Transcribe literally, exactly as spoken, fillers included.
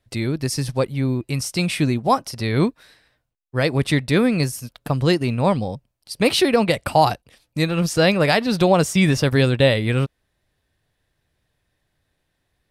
do. This is what you instinctually want to do, right? What you're doing is completely normal. Just make sure you don't get caught. You know what I'm saying? Like, I just don't want to see this every other day, you know?